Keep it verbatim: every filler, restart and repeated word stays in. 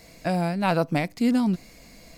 Uh, nou, dat merkte je dan.